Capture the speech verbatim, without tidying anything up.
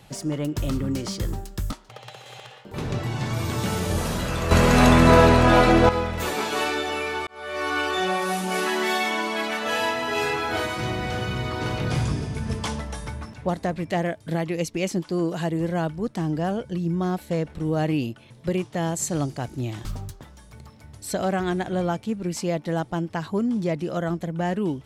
Miring Indonesian. Warta Berita Radio S B S untuk hari Rabu tanggal lima Februari. Berita selengkapnya. Seorang anak lelaki berusia delapan tahun menjadi orang terbaru